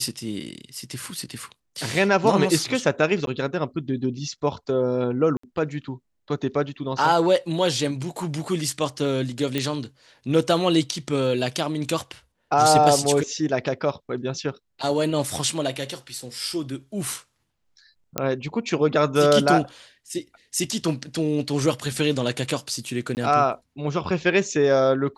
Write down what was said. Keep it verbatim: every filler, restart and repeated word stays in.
c'était, c'était fou, c'était fou. Rien à voir, non, mais non, est-ce que ça t'arrive de regarder un peu de, de l'e-sport euh, LoL ou pas du tout? Toi, t'es pas du tout dans ça? Ah ouais, moi j'aime beaucoup, beaucoup l'e-sport euh, League of Legends, notamment l'équipe, euh, la Karmine Corp. Je sais pas Ah, si tu moi connais. aussi, la K-Corp, ouais, bien sûr. Ah ouais, non, franchement, la K-Corp, ils sont chauds de ouf. Ouais, du coup, tu regardes C'est euh, qui ton, la. c'est, c'est qui ton, ton, ton joueur préféré dans la K-Corp, si tu les connais un peu? Ah, mon joueur préféré, c'est euh, le